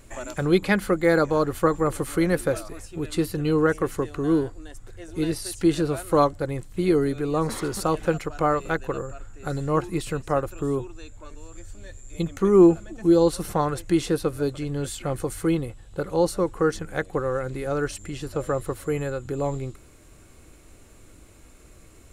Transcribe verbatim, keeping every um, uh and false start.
And we can't forget about the frog run for free Nefesti, which is a new record for Peru. It is a species of frog that in theory belongs to the south central part of Ecuador and the northeastern part of Peru. In Peru, we also found a species of the genus Ramphophrine that also occurs in Ecuador and the other species of Ramphophrine that belong in